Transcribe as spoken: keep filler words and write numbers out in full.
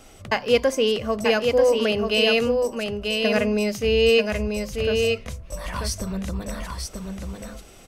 Itu sih hobi aku, itu sih, main, hobi game, aku main game, dengerin musik, dengerin musik, terus naros teman-teman, naros teman-teman aku.